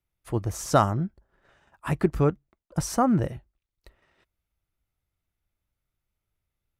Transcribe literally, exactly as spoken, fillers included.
for the sun, I could put a sun there.